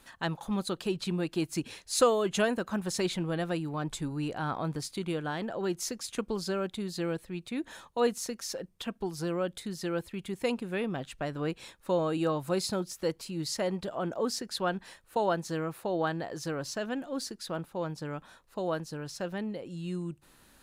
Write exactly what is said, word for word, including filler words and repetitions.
I'm Khomotso K G Moeketsi. So join the conversation whenever you want to. We are on the studio line, zero eight six, zero zero zero, two zero three two, zero eight six, zero zero zero, two zero three two. Thank you very much, by the way, for your voice notes that you send on zero six one, four one zero, four one zero seven, zero six one, four one zero, four one zero seven. You